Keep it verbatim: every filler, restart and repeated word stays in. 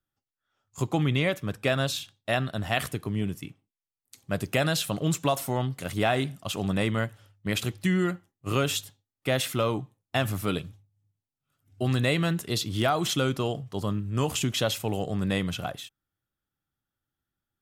Gecombineerd met kennis en een hechte community. Met de kennis van ons platform krijg jij als ondernemer meer structuur, rust, cashflow en vervulling. Ondernemend is jouw sleutel tot een nog succesvollere ondernemersreis.